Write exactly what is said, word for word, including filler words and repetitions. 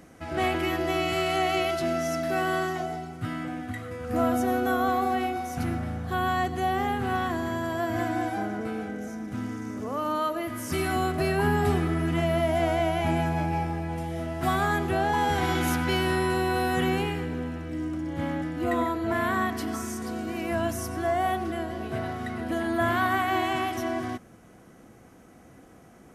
Making the ages cry, causing the wings to hide their eyes. Oh, it's your beauty, wondrous beauty, your majesty, your splendor, the light.